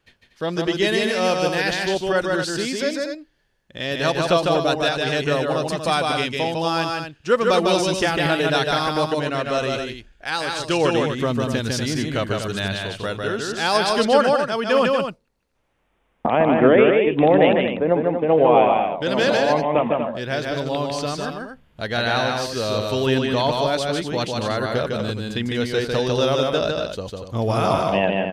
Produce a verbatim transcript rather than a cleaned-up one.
from the, from beginning, the beginning of the Nashville, Nashville Predators, Predators season. season. And to help us talk more about that, we had our one oh two five The Game phone line, driven by Wilson County Hyundai dot com. Welcome in our buddy Alex Doherty from the Tennessee, who covers the Nashville Predators. Alex, good morning. How are we doing? I'm great. Good morning. It's been a, been a while. Been a minute. Long summer. It has been a long summer. I got Alex uh, fully into golf last week, watching the Ryder Cup, and then Team U S A totally let out a dud. So. Oh, wow. Man.